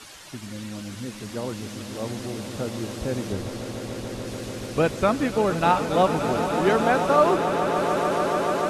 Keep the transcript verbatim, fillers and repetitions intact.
speaking to anyone in here, because y'all are just as lovable as Tubby and Teddy Bear. But some people are not lovable. You ever met those?